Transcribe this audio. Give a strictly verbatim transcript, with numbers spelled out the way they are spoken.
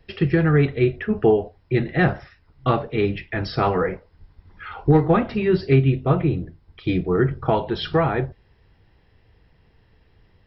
to generate a tuple in F of age and salary. We're going to use a debugging keyword called describe